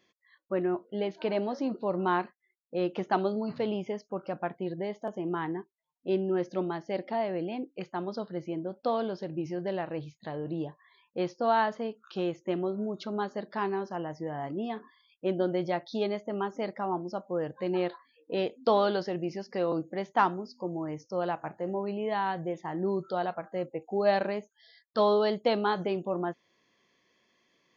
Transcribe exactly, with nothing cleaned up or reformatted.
Bueno, les queremos informar eh, que estamos muy felices porque a partir de esta semana, en nuestro Más Cerca de Belén, estamos ofreciendo todos los servicios de la registraduría. Esto hace que estemos mucho más cercanos a la ciudadanía, en donde ya aquí en este Más Cerca vamos a poder tener eh, todos los servicios que hoy prestamos, como es toda la parte de movilidad, de salud, toda la parte de P Q Rs, todo el tema de información